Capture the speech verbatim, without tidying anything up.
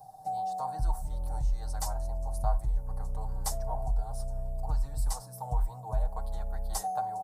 Seguinte, talvez eu fique uns dias agora sem postar vídeo, porque eu tô no meio de uma mudança. Inclusive, se vocês estão ouvindo o eco aqui, é porque tá meio